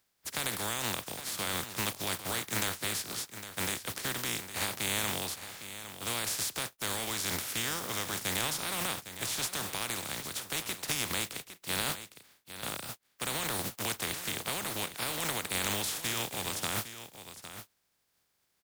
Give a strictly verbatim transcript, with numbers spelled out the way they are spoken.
It's kind of ground level, so I can look like right in their faces, and they appear to be happy animals, although I suspect they're always in fear of everything else. I don't know. It's just their body language. Fake it till you make it, you know? Uh, but I wonder what they feel. I wonder what I wonder what animals feel all the time.